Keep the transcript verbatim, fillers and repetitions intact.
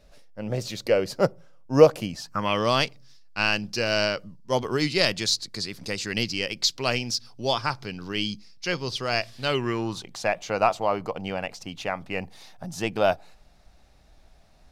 And Miz just goes, rookies, am I right? And uh, Robert Roode, yeah, just because if in case you're an idiot, explains what happened. Re triple threat, no rules, et cetera. That's why we've got a new N X T champion. And Ziggler